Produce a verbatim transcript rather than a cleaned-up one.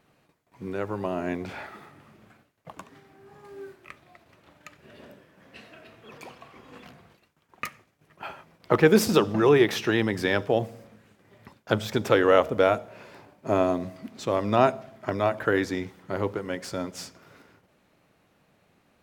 Never mind. Okay, this is a really extreme example. I'm just going to tell you right off the bat. Um, so I'm not I'm not crazy. I hope it makes sense.